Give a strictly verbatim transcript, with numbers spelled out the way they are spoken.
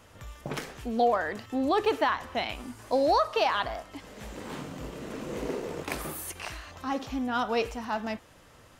Lord, look at that thing. Look at it. I cannot wait to have my